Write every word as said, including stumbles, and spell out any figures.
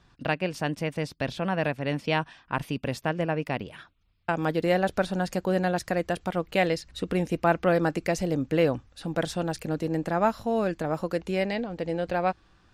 Raquel Sánchez es persona de referencia arciprestal de la Vicaría. La mayoría de las personas que acuden a las Cáritas parroquiales, su principal problemática es el empleo. Son personas que no tienen trabajo, el trabajo que tienen, aun teniendo trabajo,